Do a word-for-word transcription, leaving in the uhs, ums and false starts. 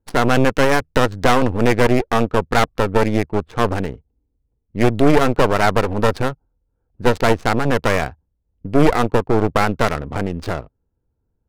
सामान्यतया टचडाउन हुने गरी अङ्क प्राप्त गरिएको छ भने यो दुई अङ्क बराबर हुँदछ, जसलाई सामान्यतया दुई अङ्कको रूपान्तरण भनिन्छ।